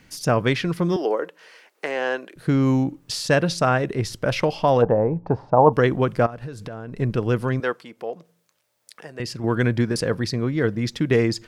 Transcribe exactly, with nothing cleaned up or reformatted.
salvation from the Lord, and who set aside a special holiday to celebrate what God has done in delivering their people. And they said, we're going to do this every single year. These two days